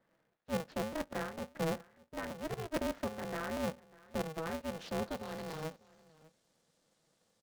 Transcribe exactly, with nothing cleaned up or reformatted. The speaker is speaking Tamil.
என் செல்ல பிராணிக்கு நான் இறுதி வரை சொன்ன நாளே என் வாழ்வின் சோகமான நாள்.